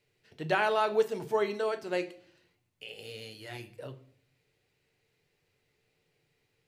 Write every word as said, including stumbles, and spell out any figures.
to dialogue with them before you know it, to like, eh, yeah, oh.